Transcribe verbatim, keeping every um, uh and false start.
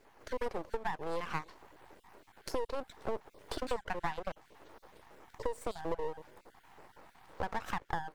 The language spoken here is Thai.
ทำไมถึงพูดแบบนี้นะคะคิวที่ที่เดินกันไว้เนี่ยคือสี่โมงแล้วก็ขับเอ่อ